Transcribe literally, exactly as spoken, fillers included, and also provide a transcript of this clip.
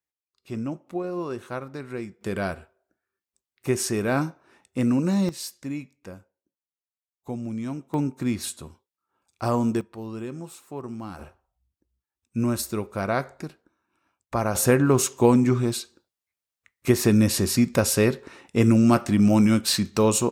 que no puedo dejar de reiterar, que será en una estricta comunión con Cristo, a donde podremos formar nuestro carácter para ser los cónyuges que se necesita ser en un matrimonio exitoso